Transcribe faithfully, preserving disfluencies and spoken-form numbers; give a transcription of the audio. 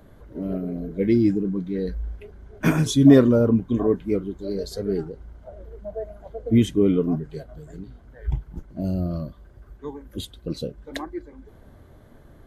ಗಡಿ ಇದ್ರ ಬಗ್ಗೆ ಸೀನಿಯರ್ ಲಾಯರ್ ಮುಕುಲ್ ರೋಟ್ಗಿ ಅವ್ರ ಜೊತೆಗೆ ಸಭೆ ಇದೆ. ಪಿಯೂಷ್ ಗೋಯಲ್ ಅವ್ರನ್ನ ಭೇಟಿ ಆಗ್ತಾ ಇದ್ದೀನಿ. ಇಷ್ಟು ಕೆಲಸ ಇದೆ.